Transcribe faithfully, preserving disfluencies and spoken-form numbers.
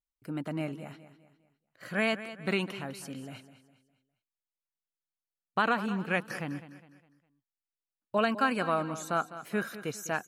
Gret Brinkhausille. Parahin Gretchen. Olen karjavaunussa Fyhtissä